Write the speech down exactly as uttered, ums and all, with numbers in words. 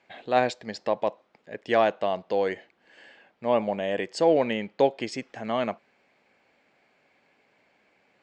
lähestymistapa, että jaetaan toi noin monen eri zoniin. Toki sittenhän aina